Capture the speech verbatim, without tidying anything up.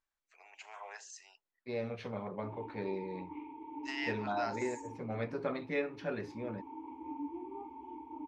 fueron mucho mejores, sí. Tiene mucho mejor banco que, Sí, que es el verdad. Madrid en este momento. También tiene muchas lesiones.